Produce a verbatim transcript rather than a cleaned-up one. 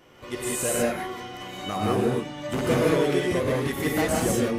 diserang, namun juga memiliki produktivitas yang